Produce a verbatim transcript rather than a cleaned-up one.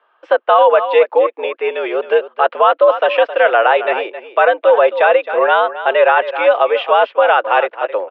સત્તાઓ વચ્ચે કૂટનીતિનું યુદ્ધ અથવા તો સશસ્ત્ર લડાઈ નહીં, પરંતુ વૈચારિક ઘૃણા અને રાજકીય અવિશ્વાસ પર આધારિત હતો.